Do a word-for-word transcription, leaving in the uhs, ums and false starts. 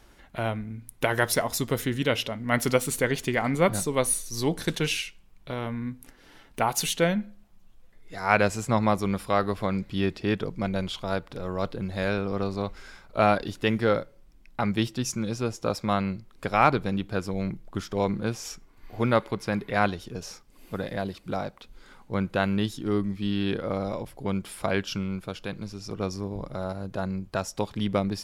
ähm, da gab es ja auch super viel Widerstand. Meinst du, das ist der richtige Ansatz, ja. sowas so kritisch ähm, darzustellen? Ja, das ist nochmal so eine Frage von Pietät, ob man dann schreibt uh, Rot in Hell oder so. Äh, ich denke, am wichtigsten ist es, dass man, gerade wenn die Person gestorben ist, hundert Prozent ehrlich ist oder ehrlich bleibt und dann nicht irgendwie äh, aufgrund falschen Verständnisses oder so äh, dann das doch lieber ein bisschen